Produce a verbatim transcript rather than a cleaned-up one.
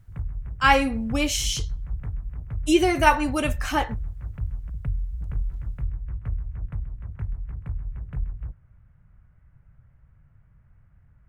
I wish either that we would have cut